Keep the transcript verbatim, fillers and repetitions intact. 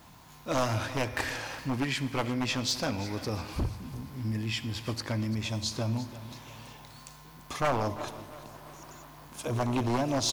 A jak mówiliśmy prawie miesiąc temu, bo to mieliśmy spotkanie miesiąc temu, prolog w Ewangelii Jana